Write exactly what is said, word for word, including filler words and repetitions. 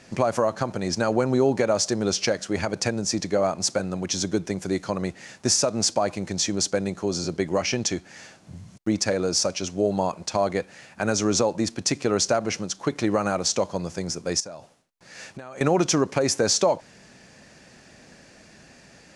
Apply for our companies. Now, when we all get our stimulus checks, we have a tendency to go out and spend them, which is a good thing for the economy. This sudden spike in consumer spending causes a big rush into retailers such as Walmart and Target, and as a result, these particular establishments quickly run out of stock on the things that they sell. Now, in order to replace their stock,